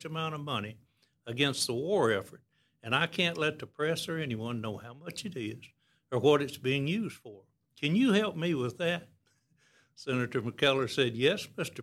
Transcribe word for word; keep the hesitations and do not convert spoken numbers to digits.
amount of money against the war effort, and I can't let the press or anyone know how much it is or what it's being used for. Can you help me with that? Senator McKellar said, yes, Mister